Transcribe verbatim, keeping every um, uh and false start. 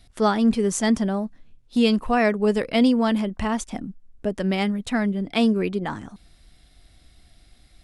Flying to the sentinel, he inquired whether anyone had passed him, but the man returned an angry denial.